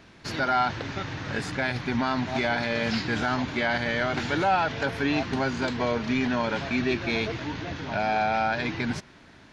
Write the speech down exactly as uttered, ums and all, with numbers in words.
इस तरह इसका अहतमाम किया है, इंतज़ाम किया है और बिला तफरीक मज़हब और दीन और अक़ीदे के एक